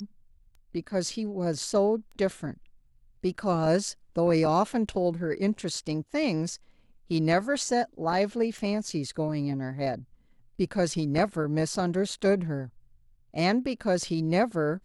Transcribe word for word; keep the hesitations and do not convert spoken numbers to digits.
because he was so different. Because, though he often told her interesting things, he never set lively fancies going in her head, because he never misunderstood her, and because he never